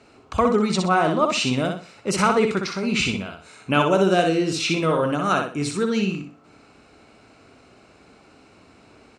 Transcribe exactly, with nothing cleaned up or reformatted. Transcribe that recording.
Part of the reason why I love Sheena is how they portray Sheena. Now, whether that is Sheena or not is really